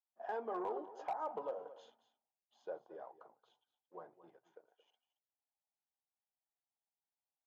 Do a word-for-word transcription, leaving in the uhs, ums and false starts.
"Emerald tablet," said the alchemist when he had finished.